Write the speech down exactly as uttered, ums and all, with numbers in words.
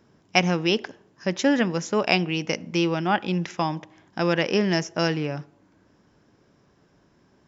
At her wake, her children were so angry that they were not informed about her illness earlier